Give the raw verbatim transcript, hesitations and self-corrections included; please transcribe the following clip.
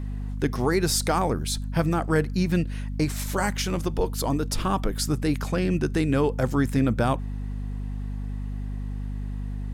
The greatest scholars have not read even a fraction of the books on the topics that they claim that they know everything about.